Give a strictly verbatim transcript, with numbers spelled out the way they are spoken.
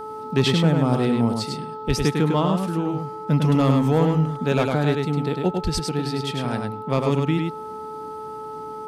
Deși mai mare emoție este că mă aflu într-un amvon de la care timp de optsprezece ani va vorbi